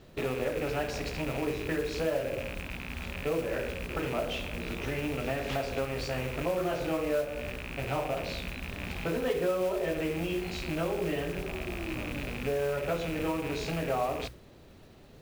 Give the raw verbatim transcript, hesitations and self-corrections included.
Go there because in Acts sixteen the Holy Spirit said, go there, pretty much. It was a dream, a man from Macedonia saying, come over to Macedonia and help us. But then they go and they meet no men. They're accustomed to going to the synagogues.